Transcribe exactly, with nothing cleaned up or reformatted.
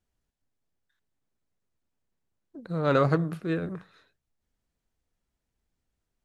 انا بحب يعني.